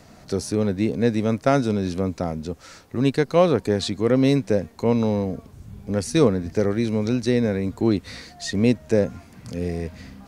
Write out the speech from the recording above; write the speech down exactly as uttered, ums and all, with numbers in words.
Situazione di, né di vantaggio né di svantaggio. L'unica cosa che sicuramente con un'azione di terrorismo del genere in cui si mette eh,